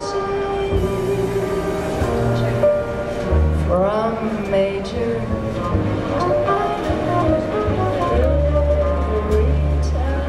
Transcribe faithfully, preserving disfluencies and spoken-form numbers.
From major to